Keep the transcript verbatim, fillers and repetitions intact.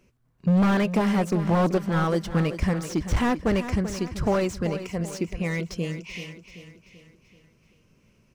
Monica has a world of knowledge when it comes to tech, when it comes to toys, when it comes to parenting.